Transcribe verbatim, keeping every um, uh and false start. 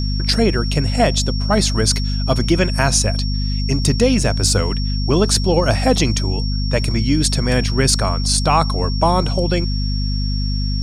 A trader can hedge the price risk of a given asset. In today's episode, we'll explore a hedging tool that can be used to manage risk on stock or bond holding,